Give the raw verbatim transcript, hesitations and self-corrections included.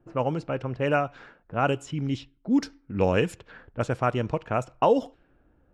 Warum es bei Tom Taylor gerade ziemlich gut läuft, das erfahrt ihr im Podcast. Auch